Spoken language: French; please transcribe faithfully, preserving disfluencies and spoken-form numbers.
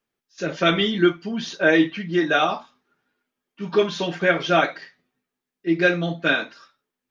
Sa famille le pousse à étudier l'art, tout comme son frère Jacques, également peintre.